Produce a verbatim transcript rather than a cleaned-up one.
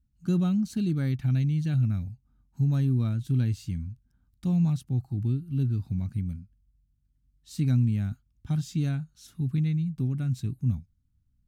गोबां सोलिबाय थानायनि जाहोनाव हुमायूँआ जुलाइसिम तहमास्पखौबो लोगो हमाखैमोन, सिगांनिया फार्सिया सौफैनायनि द' दानसो उनाव।